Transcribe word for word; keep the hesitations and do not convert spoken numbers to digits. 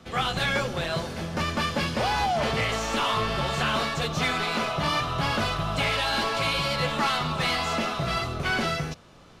Brother Will. This song goes out to Judy.